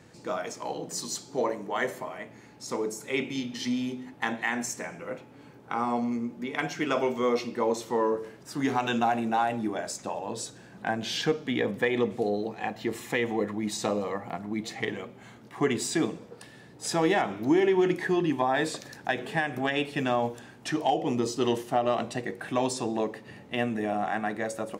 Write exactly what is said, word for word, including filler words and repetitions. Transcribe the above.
guys are also supporting Wi-Fi, so it's A B G M N standard. Um, the entry-level version goes for three hundred ninety-nine U S dollars and should be available at your favorite reseller and retailer pretty soon. So yeah, really, really cool device. I can't wait, you know, to open this little fella and take a closer look in there, and I guess that's what